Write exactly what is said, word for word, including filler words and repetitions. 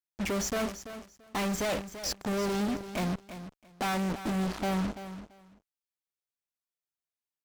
Joseph Isaac Schooling, and Tan Yee Hong.